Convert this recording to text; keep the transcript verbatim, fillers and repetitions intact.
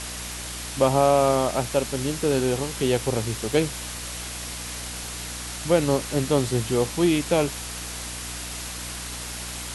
vas a, a estar pendiente del error que ya corregiste, ¿ok? Bueno, entonces yo fui y tal.